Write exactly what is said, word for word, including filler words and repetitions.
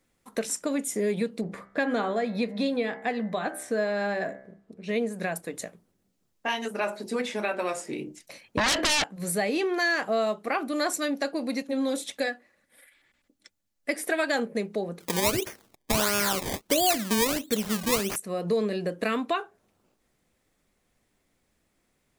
авторского YouTube-канала Евгения Альбац. Жень, здравствуйте. Таня, здравствуйте. Очень рада вас видеть. И это взаимно. Правда, у нас с вами такой будет немножечко экстравагантный повод поговорить. Кто день президентства Дональда Трампа